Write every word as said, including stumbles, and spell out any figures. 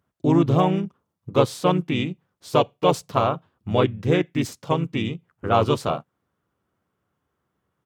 ঊৰ্ধ্বং গচ্ছন্তি সত্ত্বস্থা মধ্যে তিষ্ঠন্তি ৰাজসা।